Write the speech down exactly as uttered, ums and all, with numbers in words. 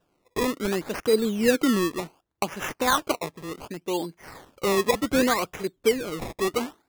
ind med nogle forskellige virkemidler og forstærker oplevelsen af bogen. Øh, jeg begynder at klippe bøger i stykker,